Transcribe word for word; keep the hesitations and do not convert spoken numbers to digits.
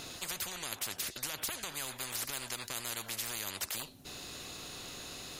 wytłumaczyć, dlaczego miałbym względem pana robić wyjątki?